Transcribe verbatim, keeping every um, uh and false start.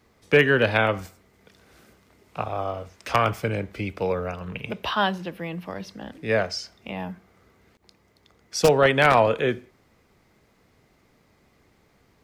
bigger to have uh, confident people around me. The positive reinforcement. Yes. Yeah. So right now, it